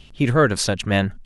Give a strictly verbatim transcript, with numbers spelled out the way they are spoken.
He'd heard of such men.